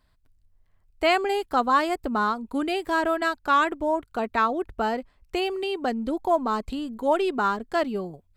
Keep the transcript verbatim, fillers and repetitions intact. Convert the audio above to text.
તેમણે કવાયતમાં ગુનેગારોના cardboard cutout પર તેમની બંદૂકોમાંથી ગોળીબાર કર્યો.